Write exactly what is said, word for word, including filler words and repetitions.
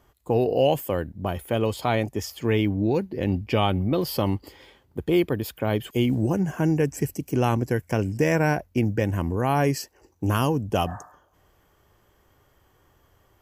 Co-authored by fellow scientists Ray Wood and John Milsom, the paper describes a one hundred fifty kilometer caldera in Benham Rise, now dubbed